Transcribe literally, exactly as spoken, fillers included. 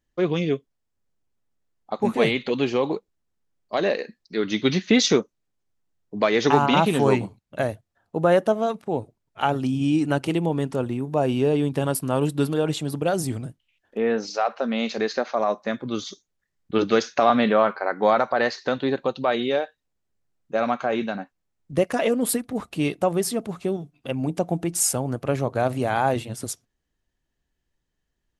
Foi ruim, viu? Por quê? Acompanhei todo o jogo. Olha, eu digo difícil. O Bahia jogou bem Ah, aquele foi. jogo. É. O Bahia tava, pô, ali, naquele momento ali, o Bahia e o Internacional eram os dois melhores times do Brasil, né? Exatamente, era isso que eu ia falar. O tempo dos, dos dois estava melhor, cara. Agora parece que tanto o Inter quanto o Bahia deram uma caída, né? Deca... Eu não sei por quê. Talvez seja porque o- é muita competição, né? Pra jogar, viagem, essas.